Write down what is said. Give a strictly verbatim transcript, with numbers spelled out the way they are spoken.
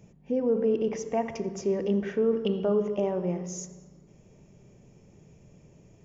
He will be expected to improve in both areas.